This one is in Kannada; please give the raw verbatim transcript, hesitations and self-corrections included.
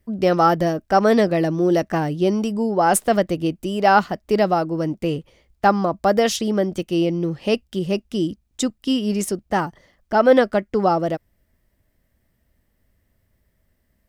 ಮನೋಜ್ಞವಾದ ಕವನಗಳ ಮೂಲಕ ಎಂದಿಗೂ ವಾಸ್ತವತೆಗೆ ತೀರಾ ಹತ್ತಿರವಾಗುವಂತೆ ತಮ್ಮ ಪದಶ್ರೀಮಂತಿಕೆಯನ್ನು ಹೆಕ್ಕಿ ಹೆಕ್ಕಿ ಚುಕ್ಕಿ ಇರಿಸುತ್ತಾ ಕವನ ಕಟ್ಟುವ ಅವರ